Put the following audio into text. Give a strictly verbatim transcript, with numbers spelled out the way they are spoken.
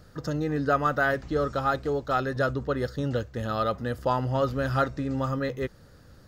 संगीन इल्ज़ामात आयद किए और कहा कि वो काले जादू पर यकीन रखते हैं और अपने फार्म हाउस में हर तीन माह में एक